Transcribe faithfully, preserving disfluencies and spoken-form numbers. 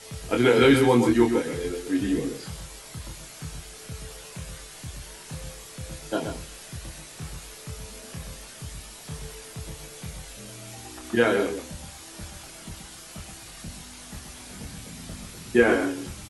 I don't know, are those the ones that you're playing, the three D ones? Yeah. Yeah, yeah. Yeah.